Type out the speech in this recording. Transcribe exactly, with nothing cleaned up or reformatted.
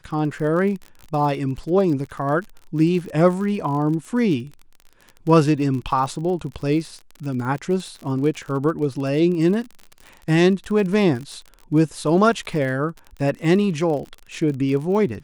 contrary, by employing the cart, leave every arm free? Was it impossible to place the mattress on which Herbert was laying in it, and to advance with so much care that any jolt should be avoided?